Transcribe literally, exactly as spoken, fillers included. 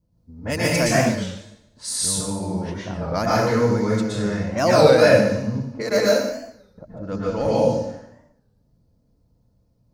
many times. So shall I go into heaven, hidden to the throne.